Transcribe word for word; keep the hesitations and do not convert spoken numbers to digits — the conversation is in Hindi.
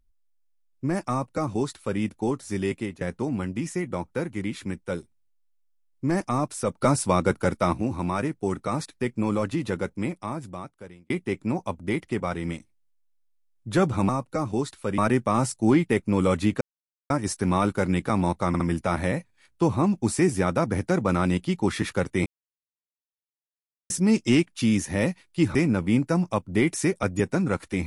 मैं आपका होस्ट फरीदकोट जिले के जैतो मंडी से डॉक्टर गिरीश मित्तल। मैं आप सबका स्वागत करता हूं हमारे पॉडकास्ट टेक्नोलॉजी जगत में। आज बात करेंगे टेक्नो अपडेट के बारे में। जब हम आपका होस्ट फरीद हमारे पास कोई टेक्नोलॉजी का इस्तेमाल करने का मौका मिलता है तो हम उसे ज्यादा बेहतर बनाने की कोशिश करते हैं। इसमें एक चीज है कि हम नवीनतम अपडेट से अद्यतन रखते हैं।